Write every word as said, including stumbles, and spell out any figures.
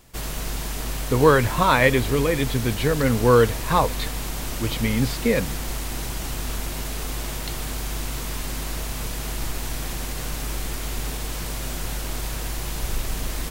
The word hide is related to the German word Haut, which means skin.